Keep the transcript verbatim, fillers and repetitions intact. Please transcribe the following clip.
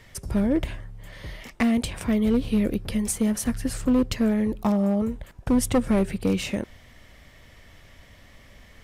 expert. And finally here you can see I've successfully turned on two-step verification.